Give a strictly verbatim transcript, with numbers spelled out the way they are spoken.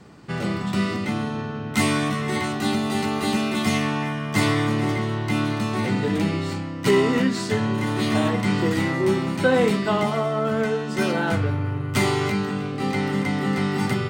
And Denise is sitting at the table playing cards eleven.